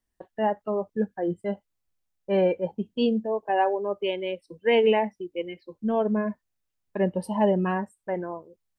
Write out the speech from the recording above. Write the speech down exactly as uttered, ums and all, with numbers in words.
a todos los países eh, es distinto, cada uno tiene sus reglas y tiene sus normas, pero entonces además, bueno,